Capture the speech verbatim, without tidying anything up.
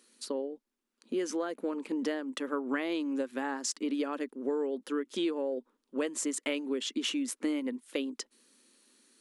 soul. He is like one condemned to harangue the vast, idiotic world through a keyhole, whence his anguish issues thin and faint.